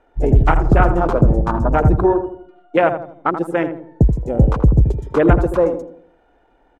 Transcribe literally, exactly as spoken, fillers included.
Hey, I just shot up, I'm about to cool. Yeah, I'm just saying. Yeah, yeah, I'm just saying.